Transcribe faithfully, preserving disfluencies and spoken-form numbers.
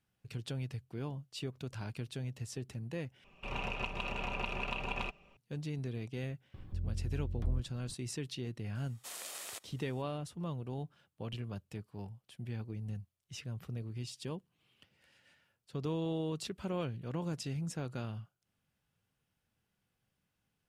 결정이 됐고요. 지역도 다 결정이 됐을 텐데 현지인들에게 정말 제대로 복음을 전할 수 있을지에 대한 기대와 소망으로 머리를 맞대고 준비하고 있는 이 시간 보내고 계시죠? 저도 칠, 팔월 여러 가지 행사가